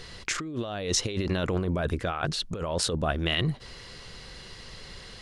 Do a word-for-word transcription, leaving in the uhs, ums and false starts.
True lie is hated not only by the gods, but also by men.